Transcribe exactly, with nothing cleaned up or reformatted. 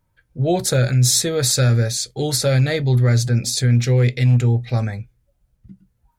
Water and sewer service also enabled residents to enjoy indoor plumbing.